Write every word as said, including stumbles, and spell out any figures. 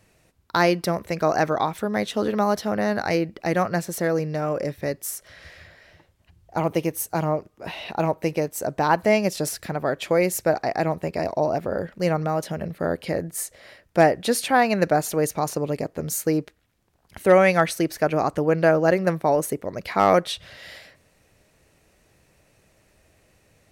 I don't think I'll ever offer my children melatonin. I I don't necessarily know if it's I don't think it's I don't I don't think it's a bad thing. It's just kind of our choice, but I, I don't think I'll ever lean on melatonin for our kids. But just trying in the best ways possible to get them sleep, throwing our sleep schedule out the window, letting them fall asleep on the couch.